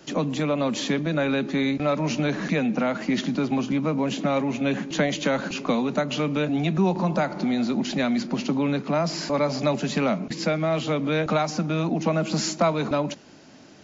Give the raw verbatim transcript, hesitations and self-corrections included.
oddzielone od siebie, najlepiej na różnych piętrach, jeśli to jest możliwe, bądź na różnych częściach szkoły, tak żeby nie było kontaktu między uczniami z poszczególnych klas oraz z nauczycielami. Chcemy, żeby klasy były uczone przez stałych nauczycieli.